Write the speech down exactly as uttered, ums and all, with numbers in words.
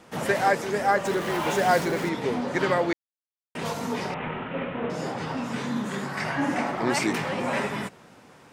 Say hi to, say hi to the people, say hi to the people. Get them out with. Let me see.